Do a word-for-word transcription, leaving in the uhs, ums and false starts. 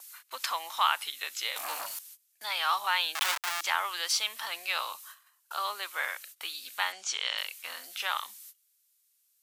不同话题的节目。那也要欢迎最近加入的新朋友 Oliver、李班杰跟 John。